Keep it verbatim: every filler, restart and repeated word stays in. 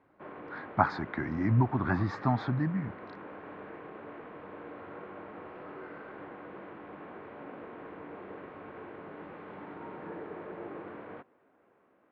Parce qu'il y a eu beaucoup de résistance au début.